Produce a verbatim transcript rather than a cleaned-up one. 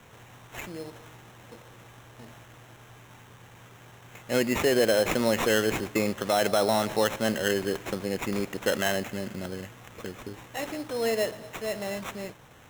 field. And would you say that a similar service is being provided by law enforcement, or is it something that's unique to threat management and other services? I think the way that threat management